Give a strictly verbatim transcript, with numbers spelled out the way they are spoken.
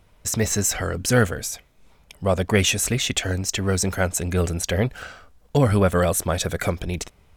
dismisses her observers. Rather graciously, she turns to Rosencrantz and Guildenstern, or whoever else might have accompanied